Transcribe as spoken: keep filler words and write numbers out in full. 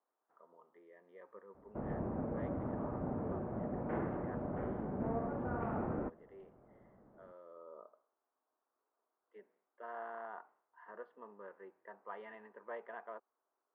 kemudian ya berhubungan baik dengan orang tua, komunikasi. Jadi eh, kita harus memberikan pelayanan yang terbaik, karena kalau